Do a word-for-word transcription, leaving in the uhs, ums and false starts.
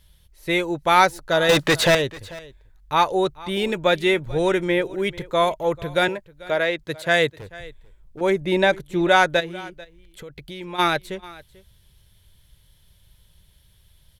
से उपास करैत छथि आ ओ तीन बजे भोरमे उठि कऽ औठगन करैत छथि, ओहि दिनक चूड़ा दही, छोटकी माछ